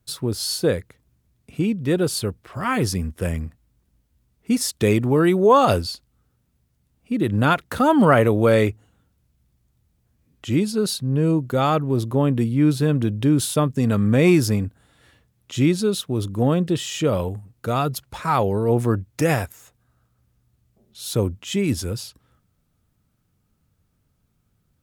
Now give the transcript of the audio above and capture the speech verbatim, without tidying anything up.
was sick, he did a surprising thing. He stayed where he was. He did not come right away. Jesus knew God was going to use him to do something amazing. Jesus was going to show God's power over death. So Jesus